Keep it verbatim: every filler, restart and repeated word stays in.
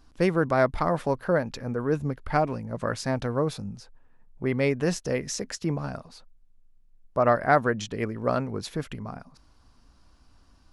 Favored by a powerful current and the rhythmic paddling of our Santa Rosans, we made this day sixty miles, but our average daily run was fifty miles.